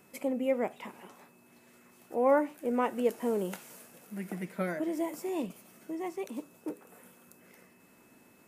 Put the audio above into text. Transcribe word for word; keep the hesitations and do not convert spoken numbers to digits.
It's going to be a reptile. Or it might be a pony. Look at the card. What does that say? What does that say?